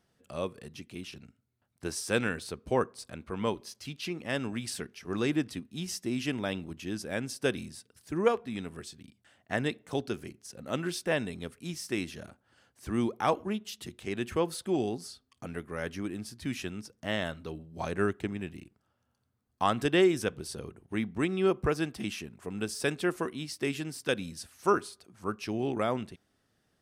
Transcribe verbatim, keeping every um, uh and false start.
of Education. The Center supports and promotes teaching and research related to East Asian languages and studies throughout the university, and it cultivates an understanding of East Asia through outreach to K through twelve schools, undergraduate institutions, and the wider community. On today's episode, we bring you a presentation from the Center for East Asian Studies' first virtual roundtable.